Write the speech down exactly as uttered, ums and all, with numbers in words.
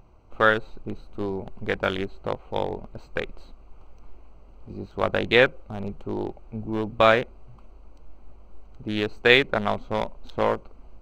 First is to get a list of all states. This is what I get. I need to group by the state and also sort